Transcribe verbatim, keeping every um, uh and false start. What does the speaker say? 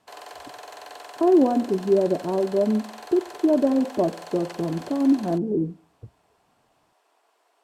I want to hear the album Pick Your Dye Posture from Tom Henley.